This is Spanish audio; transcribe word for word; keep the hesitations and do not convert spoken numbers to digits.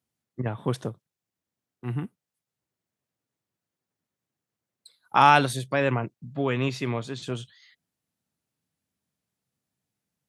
Ya, justo. Ujú. Ah, los Spiderman, buenísimos esos.